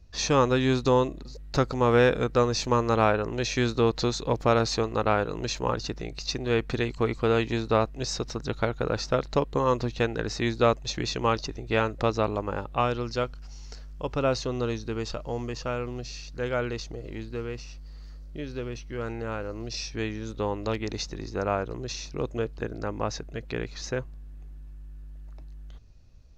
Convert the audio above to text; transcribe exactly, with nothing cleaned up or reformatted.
Şu anda yüzde on takıma ve danışmanlara ayrılmış, yüzde otuz operasyonlara ayrılmış marketing için ve Precoico'da yüzde altmış satılacak arkadaşlar. Toplanan tokenler ise yüzde altmış beşi marketing yani pazarlamaya ayrılacak. Operasyonlara yüzde beş on beş ayrılmış, legalleşmeye yüzde beş, yüzde beş güvenliğe ayrılmış ve yüzde on da geliştiricilere ayrılmış. Roadmap'lerinden bahsetmek gerekirse